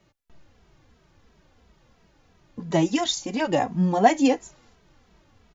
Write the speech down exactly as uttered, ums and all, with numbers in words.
Даешь, Серега, молодец.